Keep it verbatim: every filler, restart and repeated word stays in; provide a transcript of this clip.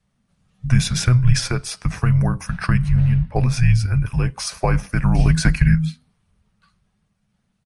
This assembly sets the framework for trade union policies and elects five federal executives.